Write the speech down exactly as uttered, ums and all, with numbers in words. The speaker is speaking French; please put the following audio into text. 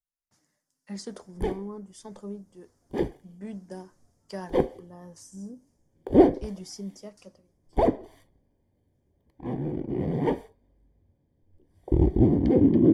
Elle se trouve non loin du centre-ville de Budakalász et du cimetière catholique.